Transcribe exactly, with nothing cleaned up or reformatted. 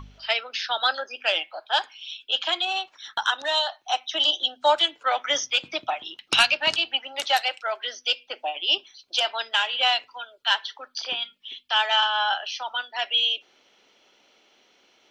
এবং সমান অধিকারের কথা, এখানে আমরা অ্যাকচুয়ালি ইম্পর্টেন্ট প্রগ্রেস দেখতে পারি, ভাগে ভাগে বিভিন্ন জায়গায় প্রগ্রেস দেখতে পারি। যেমন নারীরা এখন কাজ করছেন, তারা সমানভাবে